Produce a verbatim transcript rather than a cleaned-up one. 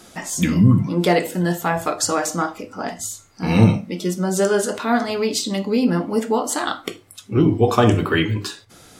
Ooh. And get it from the Firefox O S Marketplace. Um, mm. Because Mozilla's apparently reached an agreement with WhatsApp. Ooh, what kind of agreement?